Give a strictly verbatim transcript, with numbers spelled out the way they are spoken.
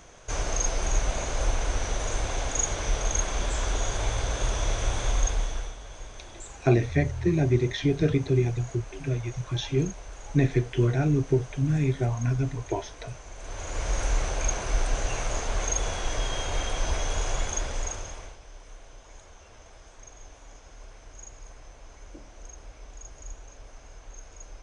A l'efecte, la Direcció Territorial de Cultura i Educació n'efectuarà l'oportuna i raonada proposta.